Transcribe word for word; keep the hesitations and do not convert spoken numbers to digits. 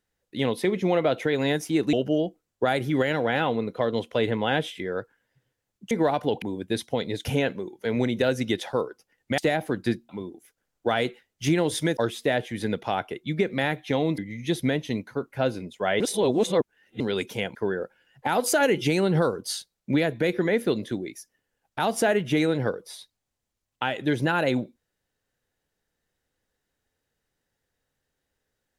you know, say what you want about Trey Lance. He at least mobile, right? He ran around when the Cardinals played him last year. Jimmy Garoppolo can move at this point and just can't move. And when he does, he gets hurt. Matt Stafford did move, right? Geno Smith are statues in the pocket. You get Mac Jones. You just mentioned Kirk Cousins, right? Whistler, Whistler really can't career. Outside of Jalen Hurts, we had Baker Mayfield in two weeks. Outside of Jalen Hurts, I there's not a